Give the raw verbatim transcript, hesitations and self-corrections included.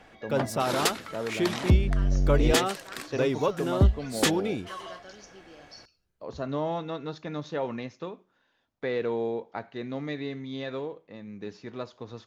Kansara, Shilpi, Kariya, दैवग्न, Soni. O sea, no, no, no es que no sea honesto, pero a que no me dé miedo en decir las cosas